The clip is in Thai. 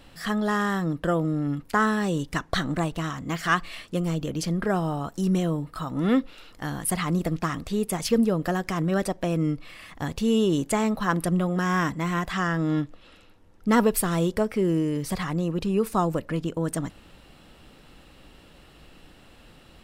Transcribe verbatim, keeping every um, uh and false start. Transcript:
ข้างล่างตรงใต้กับผังรายการนะคะยังไงเดี๋ยวดิฉันรออีเมลของเอ่อสถานีต่างๆที่จะเชื่อมโยงก็แล้วกันไม่ว่าจะเป็นเอ่อที่แจ้งความจำนงมานะคะทางหน้าเว็บไซต์ก็คือสถานีวิทยุ Forward Radio จังหวัด